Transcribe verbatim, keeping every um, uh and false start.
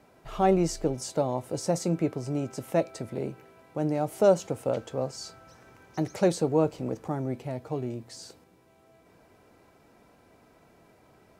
Highly skilled staff assessing people's needs effectively when they are first referred to us, and closer working with primary care colleagues.